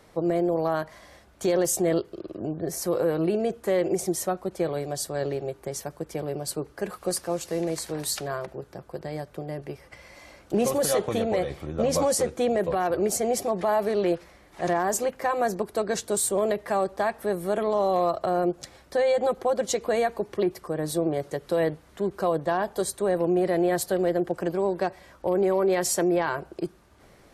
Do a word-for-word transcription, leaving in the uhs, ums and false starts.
Pomenula tjelesne limite, mislim svako tijelo ima svoje limite i svako tijelo ima svoju krhkost kao što ima i svoju snagu, tako da ja tu ne bih... Nismo se time, nismo se time bavili, mi se nismo bavili razlikama zbog toga što su one kao takve vrlo... Um, to je jedno područje koje je jako plitko, razumijete, to je tu kao datost, tu evo Miran i ja stojimo jedan pokraj drugoga, on je on, ja sam ja. I